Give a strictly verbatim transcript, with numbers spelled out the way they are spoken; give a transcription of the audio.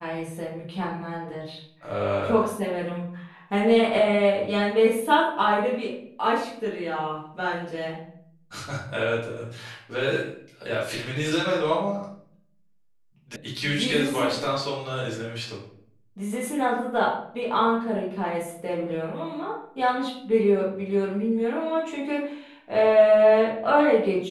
hikayesi mükemmeldir. Çok Ee, severim. Hani e, yani Behzat ayrı bir aşktır ya bence. evet evet. Ve ya filmini izlemedim ama iki üç kez Dizisi baştan sonuna izlemiştim. dizisinin adı da bir Ankara hikayesi diye biliyorum ama yanlış biliyor biliyorum bilmiyorum ama çünkü e, öyle geçiyor.